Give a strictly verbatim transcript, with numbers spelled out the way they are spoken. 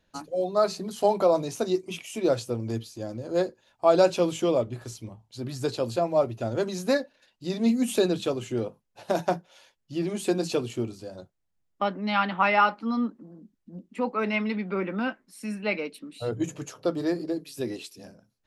İşte onlar şimdi son kalan nesiller yetmiş küsur yaşlarında hepsi yani ve hala çalışıyorlar bir kısmı. İşte bizde çalışan var bir tane ve bizde yirmi üç senedir çalışıyor. yirmi üç senedir çalışıyoruz yani. Yani hayatının çok önemli bir bölümü sizle geçmiş. Evet, üç buçukta biri ile bizle geçti yani.